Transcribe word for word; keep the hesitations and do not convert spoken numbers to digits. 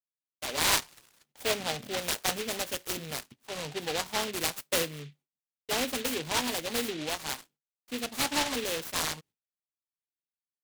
แต่ว่าคนของคุณตอนที่ฉันมาเช็คอินน่ะคนของคุณบอกว่าห้องดีลักซ์เต็มแล้วให้ฉันไปอยู่ห้องอะไรก็ไม่รู้อะค่ะคือสภาพห้องมันเลวทราม